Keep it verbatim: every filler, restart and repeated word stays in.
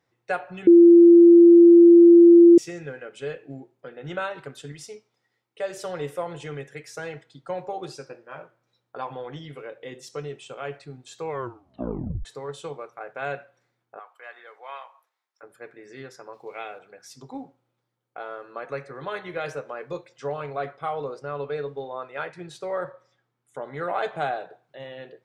Étape numéro dessine un objet ou un animal comme celui-ci. Quelles sont les formes géométriques simples qui composent cet animal? Alors, mon livre est disponible sur iTunes Store, Store sur votre iPad. Alors, vous pouvez aller le voir. Ça me ferait plaisir, ça m'encourage. Merci beaucoup. Um, I'd like to remind you guys that my book, Drawing Like Paolo, is now available on the iTunes Store from your iPad. And